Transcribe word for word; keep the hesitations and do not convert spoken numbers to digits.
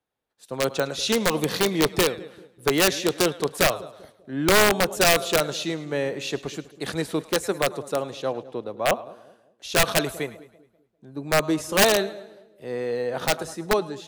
זאת אומרת שאנשים מרוויחים יותר ויש יותר תוצר. לא מצב שאנשים שפשוט הכניסו את כסף והתוצר נשאר אותו דבר. שער חליפין. לדוגמה בישראל, אחת הסיבות זה